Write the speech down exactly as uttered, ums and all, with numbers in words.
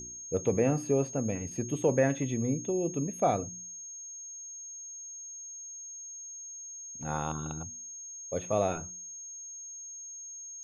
Eu tô bem ansioso também. Se tu souber antes de mim, tu, tu me fala. Ah, pode falar.